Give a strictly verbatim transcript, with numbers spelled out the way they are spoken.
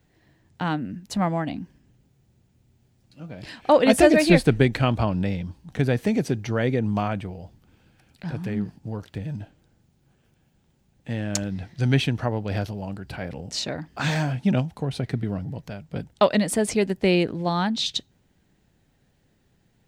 um, tomorrow morning. Okay. Oh, and it I says think right it's here. Just a big compound name because I think it's a Dragon module that oh. they worked in. And the mission probably has a longer title. Sure. Uh, you know, of course, I could be wrong about that, but oh, and it says here that they launched